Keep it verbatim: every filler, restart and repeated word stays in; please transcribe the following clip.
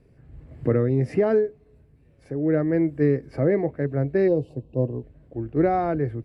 provincial. Seguramente sabemos que hay planteos, sector culturales,